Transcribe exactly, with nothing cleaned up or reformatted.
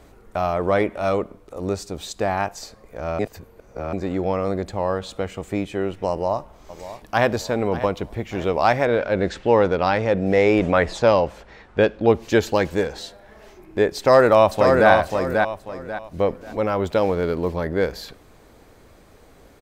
Uh, write out a list of stats, uh, uh, things that you want on the guitar, special features, blah, blah. I had to send him a bunch of pictures of, I had a, an Explorer that I had made myself that looked just like this. It started off started like that, off like that, off like that, but when I was done with it, it looked like this.